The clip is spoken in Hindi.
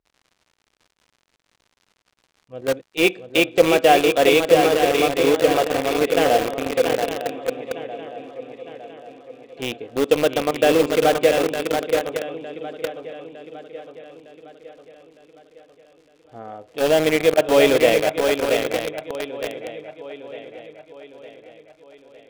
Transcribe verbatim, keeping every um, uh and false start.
मतलब एक एक चम्मच आलू और एक चम्मच नमक, दो चम्मच नमक कितना डालूं? तीन चम्मच डालूं। ठीक है, दो चम्मच नमक डालूं। उसके बाद क्या करूं? हाँ, चौदह मिनट के बाद बॉईल हो जाएगा। बॉईल हो जाएगा।